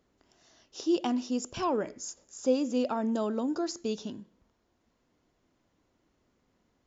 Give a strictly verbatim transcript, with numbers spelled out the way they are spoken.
He and his parents say they are no longer speaking.